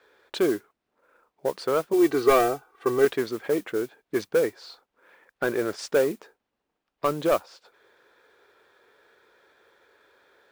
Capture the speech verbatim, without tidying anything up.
two. Whatsoever we desire from motives of hatred is base, and in a state unjust.